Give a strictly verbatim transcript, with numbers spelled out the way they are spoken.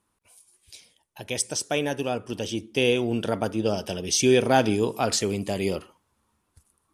Aquest espai natural protegit té un repetidor de televisió i ràdio al seu interior.